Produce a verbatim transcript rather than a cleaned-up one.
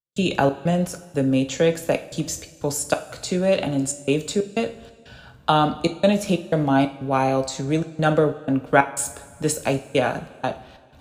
key elements of the matrix that keeps people stuck to it and enslaved to it, um, it's going to take your mind a while to really, number one, grasp this idea that